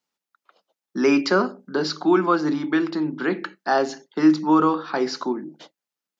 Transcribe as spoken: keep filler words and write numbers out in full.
Later, the school was rebuilt in brick as Hillsborough High School.